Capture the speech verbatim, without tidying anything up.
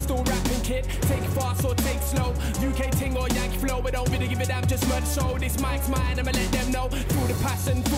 Still rapping kid, take fast or take slow, U K ting or Yankee flow, I don't really give a damn, just murder soul. This mic's mine, I'ma let them know, through the passion.